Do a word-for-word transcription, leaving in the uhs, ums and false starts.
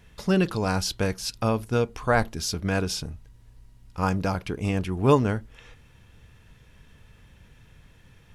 clinical aspects of the practice of medicine. I'm Doctor Andrew Wilner.